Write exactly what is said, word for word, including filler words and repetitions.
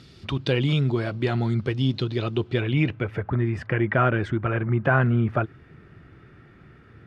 tutte le lingue, abbiamo impedito di raddoppiare l'I R P E F e quindi di scaricare sui palermitani i fallimenti